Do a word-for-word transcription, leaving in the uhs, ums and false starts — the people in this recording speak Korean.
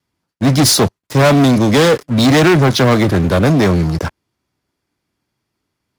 위기 속 대한민국의 미래를 결정하게 된다는 내용입니다.